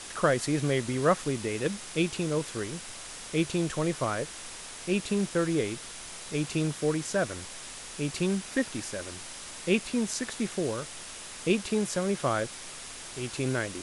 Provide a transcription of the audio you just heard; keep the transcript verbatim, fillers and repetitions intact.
crises may be roughly dated eighteen oh three, eighteen twenty-five, eighteen thirty-eight, eighteen forty-seven, eighteen fifty-seven, eighteen sixty-four, eighteen seventy-five, eighteen ninety.